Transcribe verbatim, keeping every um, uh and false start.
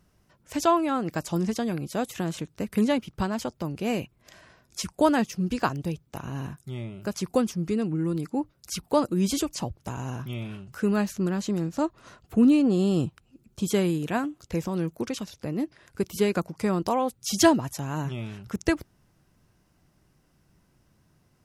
세정연, 그러니까 전 세전영이죠. 출연하실 때 굉장히 비판하셨던 게 집권할 준비가 안 돼 있다. 예. 그러니까 집권 준비는 물론이고 집권 의지조차 없다. 예. 그 말씀을 하시면서 본인이 디제이랑 대선을 꾸리셨을 때는 그 디제이가 국회의원 떨어지자마자 예. 그때부터